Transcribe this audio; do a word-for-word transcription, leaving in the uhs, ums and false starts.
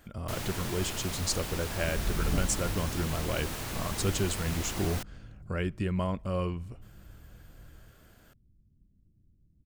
uh, different relationships and stuff that I've had, different events that I've gone through in my life, um, such as Ranger School, right? The amount of